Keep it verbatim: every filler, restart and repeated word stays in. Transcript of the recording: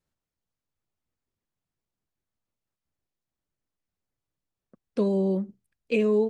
Tô. Eu